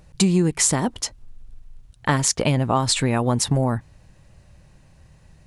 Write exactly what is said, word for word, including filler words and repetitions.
"Do you accept?" asked Anne of Austria once more.